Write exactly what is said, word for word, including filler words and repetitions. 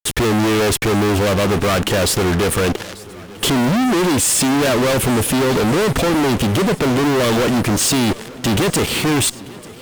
S P N U, S P N News will have other broadcasts that are different. Can you really see that well from the field? And more importantly, if you give up a little on what you can see, do you get to hear